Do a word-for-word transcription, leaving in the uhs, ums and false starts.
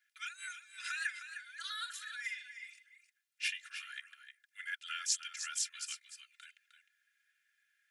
She cried when at last the dress was unfolded.